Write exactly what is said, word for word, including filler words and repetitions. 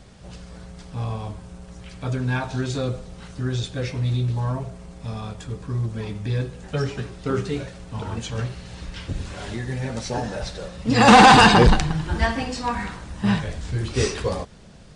Uh, other than that, there is a there is a special meeting tomorrow uh, to approve a bid. Thursday. Thursday. Oh, I'm sorry. Uh, you're gonna have us all messed up. Nothing tomorrow. Okay. Thursday at twelve.